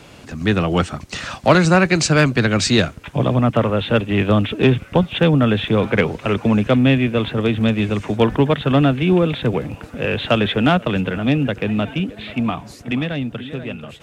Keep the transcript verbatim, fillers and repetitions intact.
també de la UEFA. Hores d'ara, què en sabem, Pere Garcia? Hola, bona tarda, Sergi. Doncs es, pot ser una lesió greu. El comunicat mèdic dels serveis mèdics del Futbol Club Barcelona diu el següent. Eh, S'ha lesionat a l'entrenament d'aquest matí Simao. Primera impressió diagnòstica.